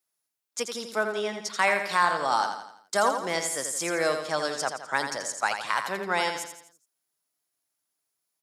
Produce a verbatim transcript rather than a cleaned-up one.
from the entire catalog. Don't miss The Serial Killer's Apprentice by Katherine Rams.